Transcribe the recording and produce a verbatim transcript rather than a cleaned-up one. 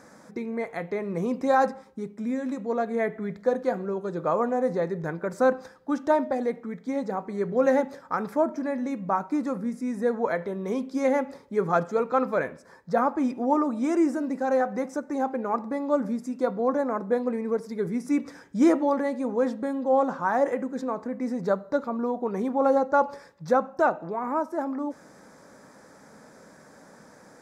Meeting में attend नहीं थे आज, ये क्लियरली बोला गया है ट्वीट करके। हम लोगों का जो गवर्नर है जयदीप धनखड़ सर कुछ टाइम पहले एक ट्वीट किए हैं जहां पे ये बोले हैं अनफॉर्चुनेटली बाकी जो वीसीज है वो अटेंड नहीं किए हैं ये वर्चुअल कॉन्फ्रेंस, जहां पे वो लोग ये रीजन दिखा रहे हैं। आप देख सकते हैं यहाँ पे नॉर्थ बंगाल वीसी क्या बोल रहे हैं, नॉर्थ बंगाल यूनिवर्सिटी के वीसी ये बोल रहे हैं कि waste Bengal higher education authority से जब तक हम लोगों को नहीं बोला जाता, जब तक वहां से हम लोग